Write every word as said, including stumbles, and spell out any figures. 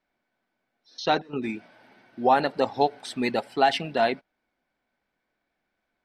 Suddenly, one of the hooks made a flashing dive